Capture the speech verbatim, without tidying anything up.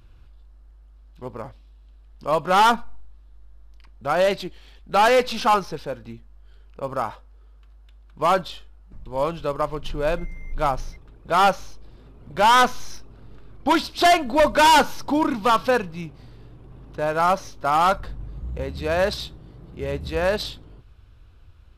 Dobra. Dobra. Daję ci, daję ci szansę, Ferdi. Dobra. Włącz. Włącz, dobra, włączyłem. Gaz. Gaz. Gaz. Puść sprzęgło, gaz, kurwa, Ferdi. Teraz, tak. Jedziesz. Jedziesz.